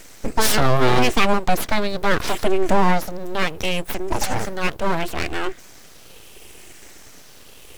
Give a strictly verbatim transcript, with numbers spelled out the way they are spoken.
But um, I guess I won't be screaming about opening doors and not gates and this and not doors right now.